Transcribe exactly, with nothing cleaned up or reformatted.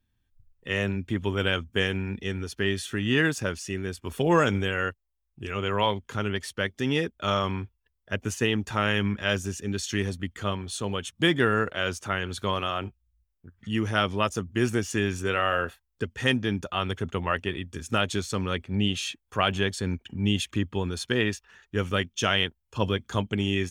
And people that have been in the space for years have seen this before, and they're, you know, they're all kind of expecting it. Um, at the same time, as this industry has become so much bigger as time's gone on, you have lots of businesses that are dependent on the crypto market. It's not just some like niche projects and niche people in the space. You have like giant public companies